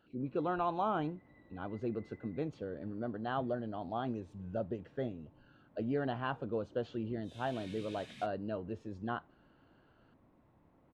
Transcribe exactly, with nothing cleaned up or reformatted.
we could learn online. And I was able to convince her. And remember, now learning online is the big thing. A year and a half ago, especially here in Thailand, they were like, uh, no, this is not.